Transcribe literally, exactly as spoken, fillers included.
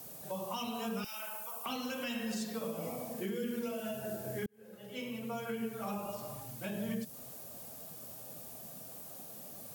for alle verden, for alle mennesker. Uten, uten, ingen var utelatt, men du